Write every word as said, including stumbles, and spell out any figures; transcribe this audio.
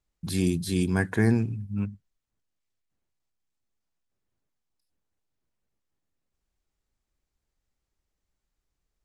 जी जी, मैं ट्रेन। हम्म,